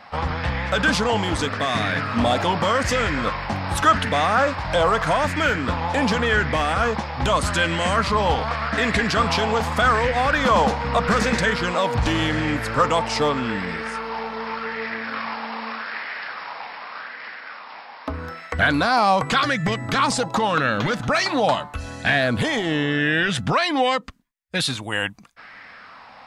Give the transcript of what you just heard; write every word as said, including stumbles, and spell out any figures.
Additional music by Michael Burson. Script by Eric Hoffman. Engineered by Dustin Marshall. In conjunction with Faro Audio. A presentation of Deems Productions. And now, Comic Book Gossip Corner with Brainwarp. And here's Brainwarp. This is weird.